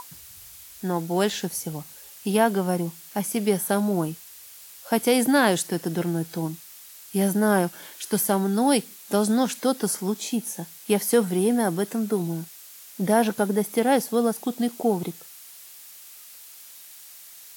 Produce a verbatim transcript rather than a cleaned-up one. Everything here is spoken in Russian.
Но больше всего я говорю о себе самой. Хотя и знаю, что это дурной тон. Я знаю, что со мной должно что-то случиться. Я все время об этом думаю. Даже когда стираю свой лоскутный коврик.